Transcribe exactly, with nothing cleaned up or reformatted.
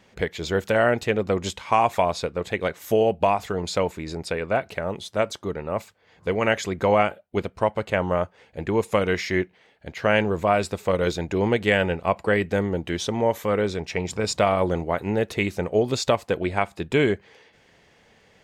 pictures, or if they are on Tinder, they'll just half-ass it. They'll take like four bathroom selfies and say, that counts, that's good enough. They won't actually go out with a proper camera and do a photo shoot and try and revise the photos and do them again and upgrade them and do some more photos and change their style and whiten their teeth and all the stuff that we have to do.